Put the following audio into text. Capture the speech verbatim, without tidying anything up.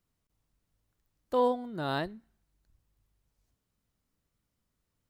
东南